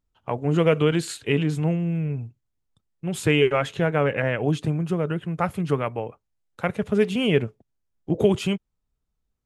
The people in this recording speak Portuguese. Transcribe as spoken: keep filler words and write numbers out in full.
Alguns jogadores, eles não. Não sei, eu acho que a galera, é, hoje tem muito jogador que não tá afim de jogar bola. O cara quer fazer dinheiro. O Coutinho.